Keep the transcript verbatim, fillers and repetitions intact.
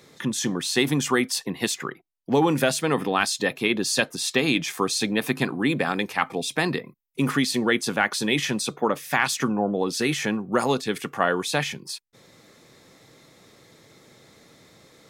consumer savings rates in history. Low investment over the last decade has set the stage for a significant rebound in capital spending. Increasing rates of vaccination support a faster normalization relative to prior recessions.